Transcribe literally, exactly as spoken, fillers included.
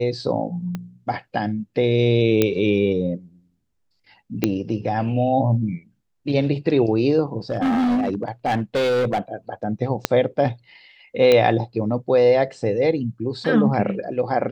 son bastante, eh, di- digamos, bien distribuidos, o sea, Ujú. hay bastante, bata- bastantes ofertas eh, a las que uno puede acceder, incluso Ah, los, ok. ar- los